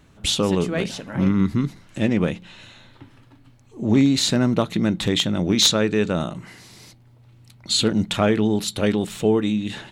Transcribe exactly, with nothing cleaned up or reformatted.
Absolutely. situation, right? Mm-hmm. Anyway, we sent him documentation, and we cited uh, certain titles, Title forty,